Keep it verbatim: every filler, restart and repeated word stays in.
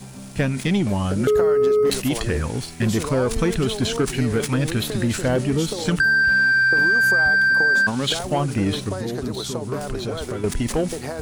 Can anyone details and declare Plato's description of Atlantis to be fabulous, simple, enormous quantities of gold and silver possessed by the people?